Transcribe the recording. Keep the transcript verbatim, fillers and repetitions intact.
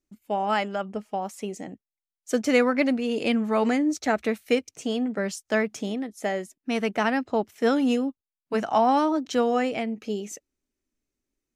fall. I love the fall season. So today we're going to be in Romans chapter fifteen, verse thirteen. It says, "May the God of hope fill you with all joy and peace